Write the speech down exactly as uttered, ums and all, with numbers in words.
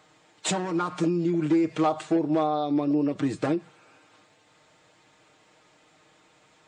tsy ao anatin'io le plateforme manoana président